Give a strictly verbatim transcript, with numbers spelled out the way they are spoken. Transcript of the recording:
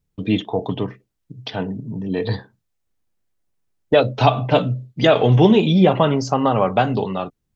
bir kokudur kendileri. Ya ta, ta- ya o- bunu iyi yapan insanlar var. Ben de onlardan